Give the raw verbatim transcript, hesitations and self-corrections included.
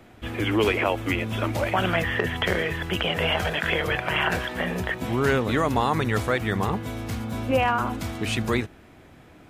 has really helped me in some way. One of my sisters began to have an affair with my husband. Really? You're a mom and you're afraid of your mom? Yeah. Does she breathe?